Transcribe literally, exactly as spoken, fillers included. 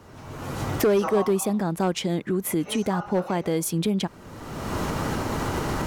作为一个对香港造成如此巨大破坏的行政长，